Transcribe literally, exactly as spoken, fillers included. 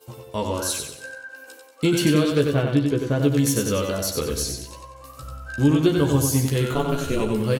آغاز شد. این تیراژ به تدریج به صد و بیست هزار دستگاه رسید. ورود نخستین پیکان به خیابان‌های